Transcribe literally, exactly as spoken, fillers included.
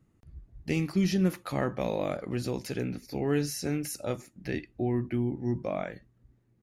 The inclusion of Karbala resulted in the florescence of the Urdu Rubai.